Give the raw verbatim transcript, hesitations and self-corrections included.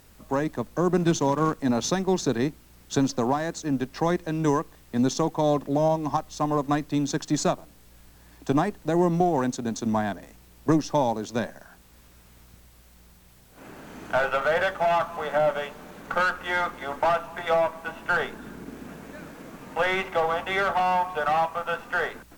Outbreak of urban disorder in a single city since the riots in Detroit and Newark in the so-called long, hot summer of nineteen sixty-seven. Tonight, there were more incidents in Miami. Bruce Hall is there. As of eight o'clock, we have a curfew. You must be off the streets. Please go into your homes and off of the street.